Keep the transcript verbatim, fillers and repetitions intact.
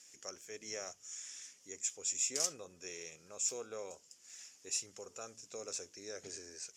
principal feria y exposición, donde no solo es importante todas las actividades que se